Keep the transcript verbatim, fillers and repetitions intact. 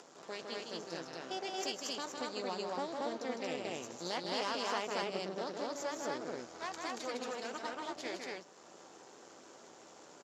Breaking system. Seats comfort you on cold winter days. Let the outside get in the sunroof. Let's enjoy the temperature.